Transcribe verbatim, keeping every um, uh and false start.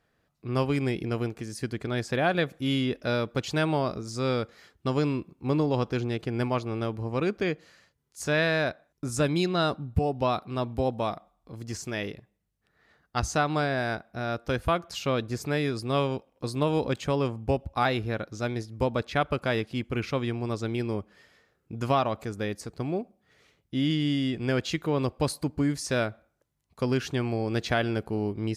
новини і новинки зі світу кіно і серіалів. І е, почнемо з новин минулого тижня, які не можна не обговорити. Це заміна Боба на Боба в Діснеї. А саме е, той факт, що Діснею знову, знову очолив Боб Айгер замість Боба Чапека, який прийшов йому на заміну два роки, здається, тому. І неочікувано поступився колишньому начальнику